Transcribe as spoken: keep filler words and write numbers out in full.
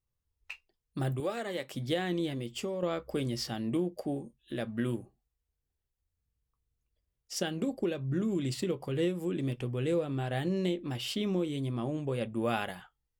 Maduara ya kijani yamechorwa kwenye sanduku la bluu. Sanduku la bluu lisilokolevu limetobolewa mara nne mashimo yenye maumbo ya duara.